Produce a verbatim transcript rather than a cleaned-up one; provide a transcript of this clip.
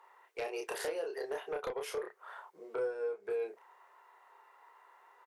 يعني تخيل ان احنا كبشر ب... ب...